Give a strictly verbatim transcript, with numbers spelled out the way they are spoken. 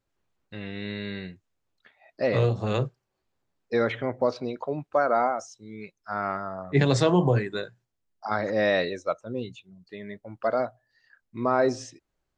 Hum, é, Aham. eu acho que eu não posso nem comparar, assim, a, Em relação à mamãe, né? a- é, exatamente, não tenho nem comparar, mas